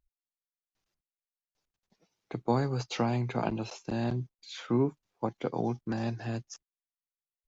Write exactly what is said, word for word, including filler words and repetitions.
The boy was trying to understand truth what the old man had said.